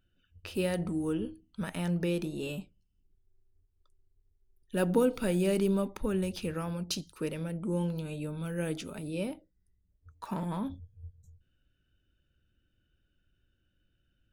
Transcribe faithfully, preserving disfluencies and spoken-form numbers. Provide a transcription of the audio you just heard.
kia dul ma en bedo iye. Labol pa yadi mapolle ki romo tic kwede madwong nyo i yo maraco aye, kongo